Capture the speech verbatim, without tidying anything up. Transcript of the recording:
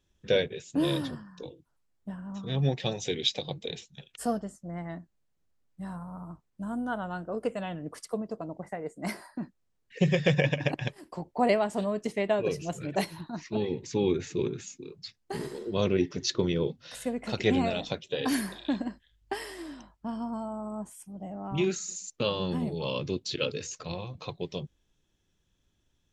みたいですね、ちょっと。いやそれはもうキャンセルしたかったですね。そうですね。いやー、なんならなんか受けてないのに口コミとか残したいですね。こ、これはそのうちフェードアウトしますみたいな。そう、そうです、そうです。ちょっと悪い口コミを書けるなら書きたいですね。ああ、それは。リュウさんはどちらですか、過去と。